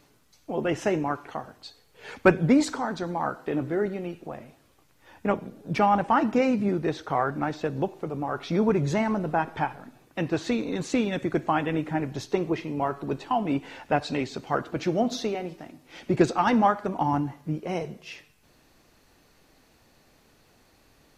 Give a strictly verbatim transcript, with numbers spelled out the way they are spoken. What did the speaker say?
Well, they say marked cards. But these cards are marked in a very unique way. You know, John, if I gave you this card and I said, look for the marks, you would examine the back pattern and to see and see if you could find any kind of distinguishing mark that would tell me that's an ace of hearts. But you won't see anything because I mark them on the edge.